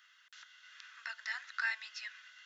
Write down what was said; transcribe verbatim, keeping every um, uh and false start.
богдан в камеди.